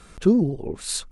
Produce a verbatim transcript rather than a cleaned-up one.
tools.